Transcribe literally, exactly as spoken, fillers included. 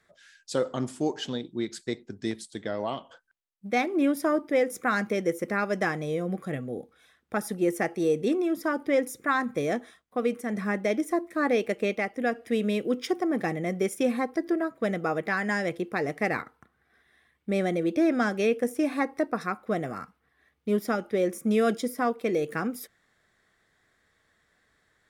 So unfortunately, we expect the deaths to go up. දැන් New south Wales ප්‍රාන්තය දෙසට අවධානය යොමු කරමු. පසුගිය සතියේදී නිව් සවුත් වේල්ස් ප්‍රාන්තය කොවිඩ් සඳහා දැඩි සත්කාර ඒකකයට ඇතුළත් වීමේ උච්චතම ගණන දෙසිය හැත්තෑ තුනක් වන බවට අනාවැකි පළ කරා. මේ වන විට එම අගය එකසිය හැත්තෑ පහක් වනවා. නිව් සවුත් වේල්ස් නියෝජ්‍ය සෞඛ්‍ය ලේකම්